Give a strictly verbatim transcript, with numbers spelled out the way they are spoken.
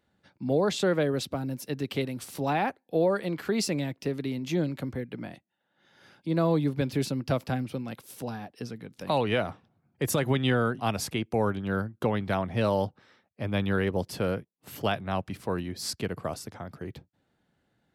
More survey respondents indicating flat or increasing activity in June compared to May. You know, you've been through some tough times when like flat is a good thing. Oh, yeah. It's like when you're on a skateboard and you're going downhill and then you're able to flatten out before you skid across the concrete.